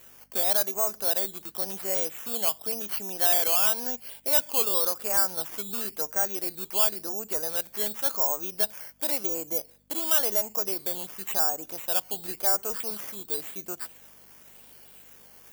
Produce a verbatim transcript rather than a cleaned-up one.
che era rivolto a redditi con I S E E fino a quindicimila euro annui e a coloro che hanno subito cali reddituali dovuti all'emergenza Covid, prevede prima l'elenco dei beneficiari che sarà pubblicato sul sito istituzionale